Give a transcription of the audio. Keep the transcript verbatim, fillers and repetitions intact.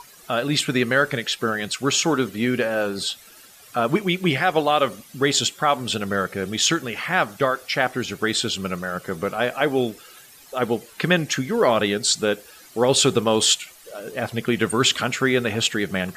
uh, at least with the American experience, we're sort of viewed as uh, we, we we have a lot of racist problems in America, and we certainly have dark chapters of racism in America. But I, I will I will commend to your audience that we're also the most uh, ethnically diverse country in the history of mankind.